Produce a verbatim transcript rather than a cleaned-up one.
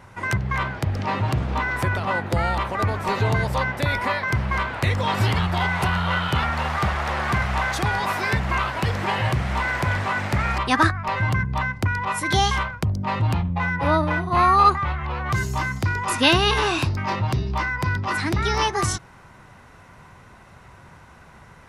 センター方向、これも頭上を襲っていく。江越が取った。超スーパーファインプレー。やば。すげえ。おお。すげえ。サンキュー江越。